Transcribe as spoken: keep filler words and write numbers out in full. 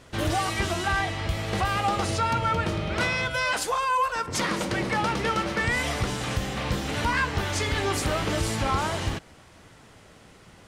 Walk in the light, follow the sun when we leave this world would have just begun. You and me, I'm with Jesus from the start.